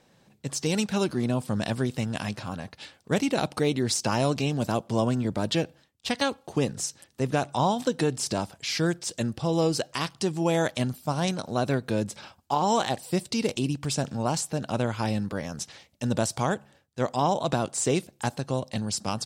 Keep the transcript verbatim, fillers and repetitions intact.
It's Danny Pellegrino from Everything Iconic. Ready to upgrade your style game without blowing your budget? Check out Quince. They've got all the good stuff, shirts and polos, activewear, and fine leather goods, all at fifty to eighty percent less than other high-end brands. And the best part? They're all about safe, ethical, and responsible